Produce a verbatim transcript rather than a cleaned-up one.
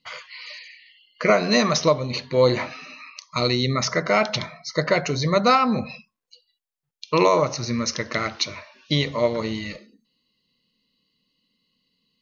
Kralj nema slobodnih polja, ali ima skakača. Skakač uzima damu. Lovac uzima skakača. I ovo je